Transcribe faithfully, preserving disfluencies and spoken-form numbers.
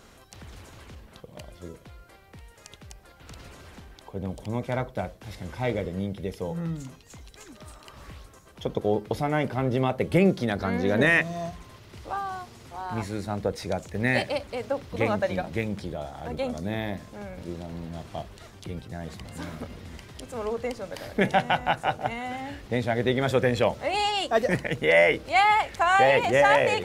すごい。これでもこのキャラクター確かに海外で人気出そう、うん、ちょっとこう幼い感じもあって元気な感じがね、みすずさんとは違ってね、えええどこのあたりが元気があるからね、ルナミやっぱ元気ないですもんね。いつもローテンションだからね。テンション上げていきましょう、テンション。イエーイイエーイイエーイかわいい。シャンティ